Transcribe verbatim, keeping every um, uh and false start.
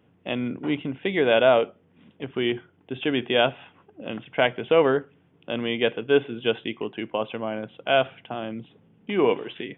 And we can figure that out. If we distribute the f and subtract this over, then we get that this is just equal to plus or minus f times u over c.